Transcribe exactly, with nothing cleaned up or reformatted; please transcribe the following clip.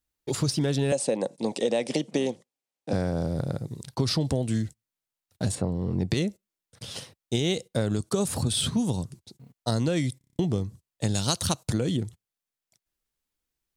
Il faut s'imaginer la scène. Donc, elle est agrippée, euh, cochon pendu à son épée, et euh, le coffre s'ouvre, un œil tombe, elle rattrape l'œil,